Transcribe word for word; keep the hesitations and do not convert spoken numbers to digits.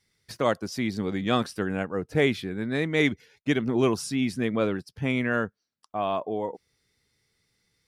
start the season with a youngster in that rotation, and they may get him a little seasoning, whether it's Painter uh, or